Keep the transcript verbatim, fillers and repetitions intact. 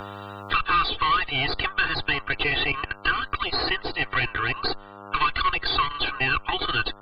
For the past five years, Kimber has been producing darkly sensitive renderings of iconic songs from the alternate